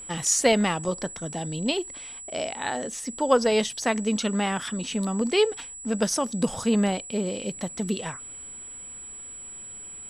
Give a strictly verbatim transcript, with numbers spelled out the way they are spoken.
מעשה מהוות הטרדה מינית. הסיפור הזה יש פסק דין של מאה וחמישים עמודים, ובסוף דוחים את התביעה.